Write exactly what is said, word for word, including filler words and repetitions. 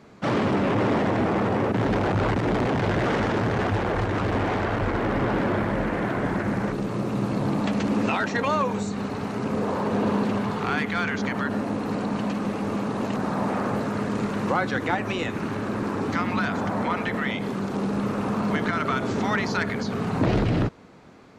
There she blows. I got her, Skipper. Roger, guide me in. Come left, one degree. We've got about forty seconds.